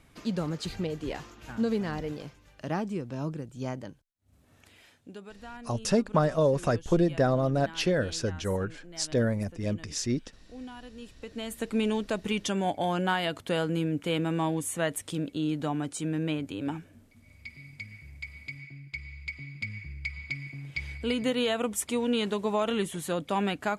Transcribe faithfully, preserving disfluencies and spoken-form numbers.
i domaćih medija. Novinarenje. Radio Beograd jedan. I'll take my oath I put it down on that chair, said George, staring at the empty seat. U narednih petnaestak minuta pričamo o najaktuelnijim temama u svetskim i domaćim medijima. Lideri Evropske unije dogovorili su se o tome kako